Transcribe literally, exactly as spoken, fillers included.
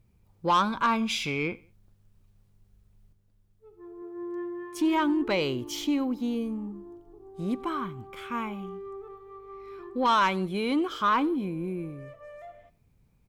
王安石。江北秋阴一半开，晚云寒雨